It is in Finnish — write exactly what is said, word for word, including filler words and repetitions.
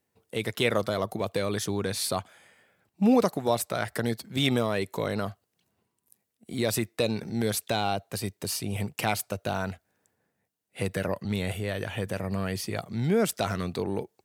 eikä kerrota elokuvateollisuudessa muuta kuin vasta ehkä nyt viime aikoina. Ja sitten myös tämä, että sitten siihen kästätään heteromiehiä ja heteronaisia. Myös tähän on tullut